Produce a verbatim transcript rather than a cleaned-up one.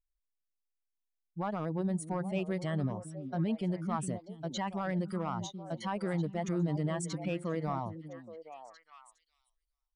What are a woman's four favorite animals? A mink in the closet, a jaguar in the garage, a tiger in the bedroom, and an ass to pay for it all.